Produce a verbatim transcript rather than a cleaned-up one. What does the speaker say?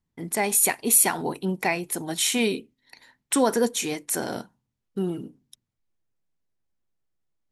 嗯，再想一想我应该怎么去做这个抉择。嗯。